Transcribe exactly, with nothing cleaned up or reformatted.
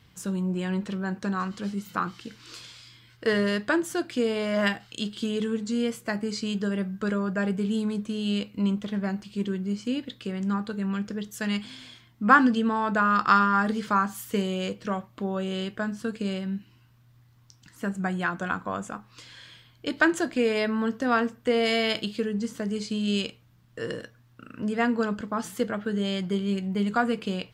quindi è un intervento neutro, si stanchi. Eh, penso che i chirurgi estetici dovrebbero dare dei limiti in interventi chirurgici, perché è noto che molte persone vanno di moda a rifarsi troppo e penso che sia sbagliata la cosa. E penso che molte volte i chirurgi estetici eh, gli vengono proposte proprio de, de, delle cose che